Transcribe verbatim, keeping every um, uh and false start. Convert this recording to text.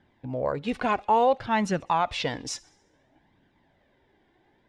more. You've got all kinds of options.